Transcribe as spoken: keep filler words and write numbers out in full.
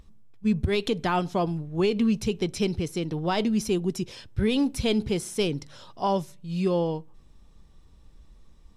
we break it down from where do we take the ten percent? Why do we say, Guti, bring ten percent of your